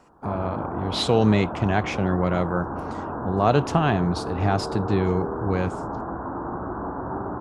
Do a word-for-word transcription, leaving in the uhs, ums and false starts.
uh, your soulmate connection or whatever, a lot of times it has to do with